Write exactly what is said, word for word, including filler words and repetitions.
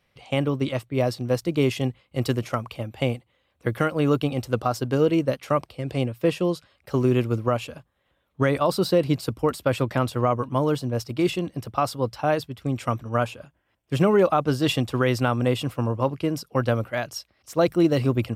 handle the F B I's investigation into the Trump campaign. They're currently looking into the possibility that Trump campaign officials colluded with Russia. Wray also said he'd support Special Counsel Robert Mueller's investigation into possible ties between Trump and Russia. There's no real opposition to Wray's nomination from Republicans or Democrats. It's likely that he'll be confirmed.